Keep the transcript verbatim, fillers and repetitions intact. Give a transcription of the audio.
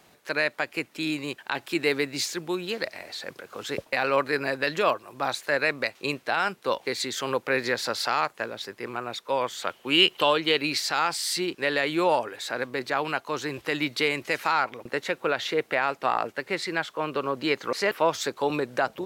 tre pacchettini a chi deve distribuire, è sempre così, è all'ordine del giorno. Basterebbe intanto che si sono presi a sassate la settimana scorsa qui, togliere i sassi nelle aiuole, sarebbe già una cosa intelligente farlo. C'è quella siepe alto alta che si nascondono dietro, se fosse come da tutti